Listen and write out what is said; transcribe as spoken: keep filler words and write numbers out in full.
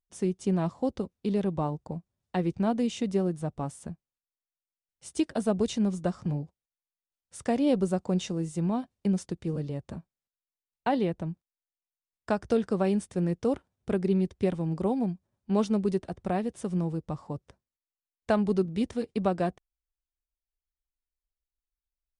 идти на охоту или рыбалку, а ведь надо еще делать запасы. Стик озабоченно вздохнул. Скорее бы закончилась зима и наступило лето. А летом? Как только воинственный Тор прогремит первым громом, можно будет отправиться в новый поход. Там будут битвы и богатые